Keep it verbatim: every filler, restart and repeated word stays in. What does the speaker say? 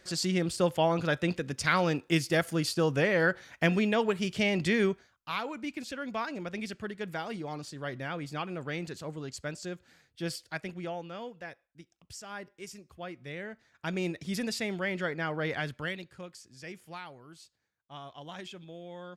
to see him still falling because I think that the talent is definitely still there and we know what he can do. I would be considering buying him. I think he's a pretty good value, honestly, right now. He's not in a range that's overly expensive. Just, I think we all know that the upside isn't quite there. I mean, he's in the same range right now, Ray, as Brandon Cooks, Zay Flowers, uh, Elijah Moore,